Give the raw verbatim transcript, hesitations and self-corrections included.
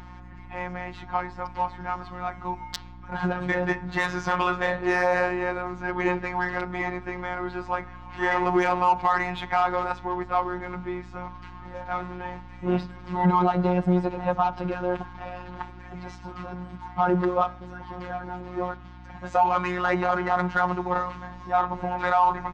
Hey man, you should call yourself boss for now, that's where like go. That fit didn't chance as simple as that. Yeah, yeah, that was it. We didn't think we were gonna be anything, man. It was just like, yeah, we had a little party in Chicago. That's where we thought we were gonna be. So, yeah, that was the name. We were doing like dance music and hip hop together, and just the party blew up. It was like, here we are now in New York. So I mean, like y'all, y'all done traveled the world, man. Y'all done performed at all different